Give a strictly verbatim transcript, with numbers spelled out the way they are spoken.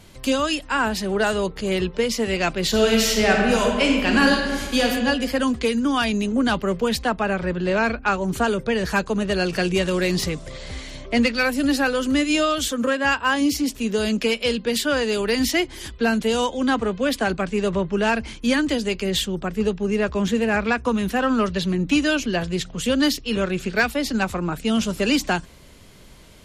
que hoy ha asegurado que el P S D G P S O E se abrió en canal y al final dijeron que no hay ninguna propuesta para relevar a Gonzalo Pérez Jácome de la alcaldía de Ourense. En declaraciones a los medios, Rueda ha insistido en que el P S O E de Ourense planteó una propuesta al Partido Popular y antes de que su partido pudiera considerarla, comenzaron los desmentidos, las discusiones y los rifirrafes en la formación socialista.